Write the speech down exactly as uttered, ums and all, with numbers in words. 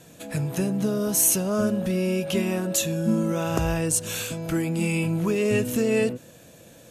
And then the sun began to rise, bringing with it